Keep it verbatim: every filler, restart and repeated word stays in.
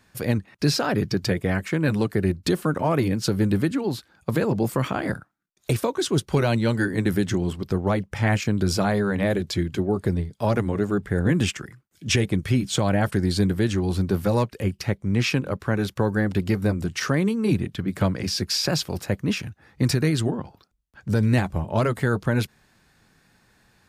and decided to take action and look at a different audience of individuals available for hire. A focus was put on younger individuals with the right passion, desire, and attitude to work in the automotive repair industry. Jake and Pete sought after these individuals and developed a technician apprentice program to give them the training needed to become a successful technician in today's world. The Napa Auto Care Apprentice